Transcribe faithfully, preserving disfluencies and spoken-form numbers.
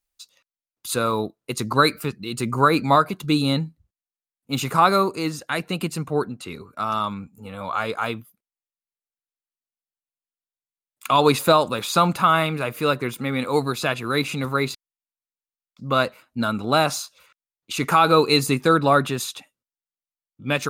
So it's a great it's a great market to be in. And Chicago is, I think it's important too. Um, you know, I, I've always felt like sometimes I feel like there's maybe an oversaturation of race, but nonetheless, Chicago is the third largest metro